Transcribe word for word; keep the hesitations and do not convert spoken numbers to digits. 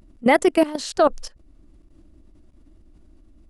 Netteke has stopped.